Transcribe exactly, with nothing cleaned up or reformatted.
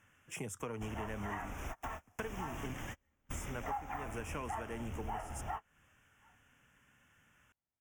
skoro nikdy nemluví. První impuls nepochybně vzešel z vedení komunistické